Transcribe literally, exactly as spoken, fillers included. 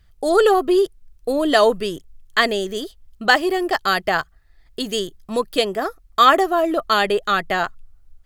ఊలోబి ఊలౌబి అనేది బహిరంగ ఆట, ఇది ముఖ్యంగా ఆడవాళ్ళు ఆడే ఆట.